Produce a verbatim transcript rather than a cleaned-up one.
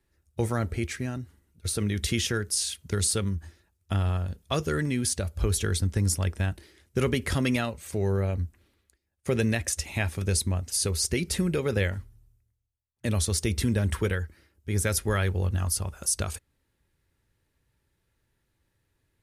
over on Patreon. There's some new t-shirts. There's some uh, other new stuff, posters and things like that, that'll be coming out for um, for the next half of this month. So stay tuned over there. And also stay tuned on Twitter, because that's where I will announce all that stuff.